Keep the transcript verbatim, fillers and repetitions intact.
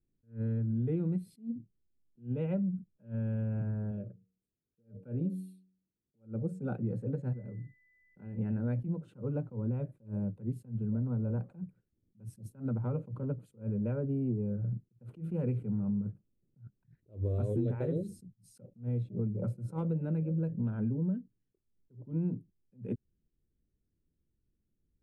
آه، ليو ميسي لعب آه، في باريس ولا؟ بص، لا دي اسئله سهله قوي. يعني انا اكيد ما كنتش هقول لك هو لعب في باريس سان جيرمان ولا لا. بس استنى بحاول افكر لك في سؤال اللعبه دي. آه، التفكير فيها رخم عامه. طب اصل اقول انت لك عارف انا. س- س- ماشي قول لي. اصل صعب ان انا اجيب لك معلومه تكون.